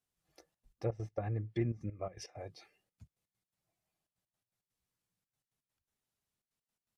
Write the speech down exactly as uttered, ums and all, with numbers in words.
Das ist eine Binsenweisheit.